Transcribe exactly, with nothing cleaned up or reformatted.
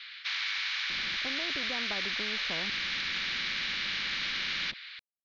It may be done by degrees, sir.